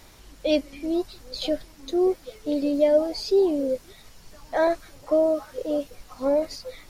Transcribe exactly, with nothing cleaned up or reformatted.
Et puis, surtout, il y a aussi une incohérence